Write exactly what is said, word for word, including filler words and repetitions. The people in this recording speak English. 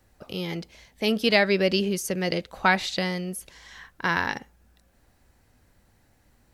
And thank you to everybody who submitted questions. Uh,